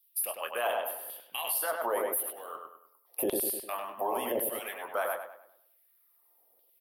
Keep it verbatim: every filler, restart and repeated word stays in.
stuff like that. I'll separate for, because um, we're leaving Friday, we're back